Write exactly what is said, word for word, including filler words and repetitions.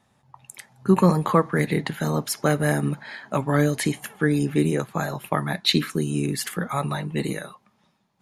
Google Incorporated develops WebM, a royalty-free video file format chiefly used for online video.